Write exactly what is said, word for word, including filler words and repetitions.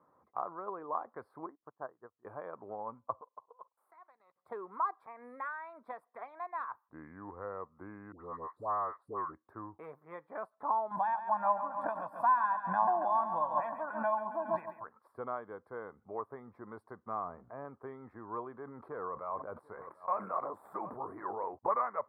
I'd really like a sweet potato if you had one. Seven is too much and nine just ain't enough. Do you have these in a size thirty-two? If you just comb that one over to the side, no one will ever know the difference. Tonight at ten, more things you missed at nine, and things you really didn't care about at six. I'm not a superhero, but I'm a